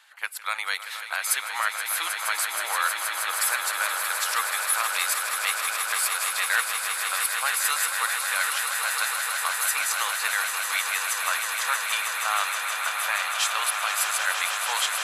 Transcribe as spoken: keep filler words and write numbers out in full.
Kids, but anyway, uh, supermarket food price war looks set to benefit struggling families making Christmas dinner. As prices, according to the Irish Independent, on seasonal dinner ingredients like turkey, lamb and veg, those prices are being pushed